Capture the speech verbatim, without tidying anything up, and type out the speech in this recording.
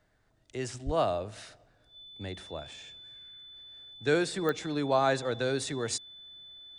is love made flesh. Those who are truly wise are those who are